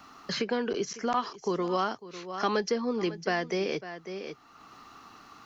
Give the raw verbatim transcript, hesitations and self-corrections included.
އަށިގަނޑު އިސްލާޙު ކުރުވައި ކަމަޖެހުން ލިއްބައިދޭ އެއްޗެއް